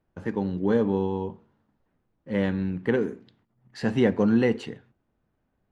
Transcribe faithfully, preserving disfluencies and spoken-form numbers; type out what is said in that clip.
hace con huevo. Em, creo se hacía con leche,